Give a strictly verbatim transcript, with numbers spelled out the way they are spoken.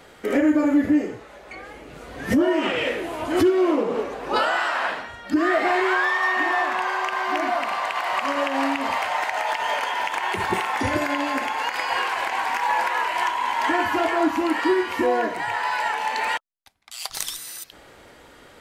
Everybody repeat. Three, two, one, yeah! Next up, I say Green Sword.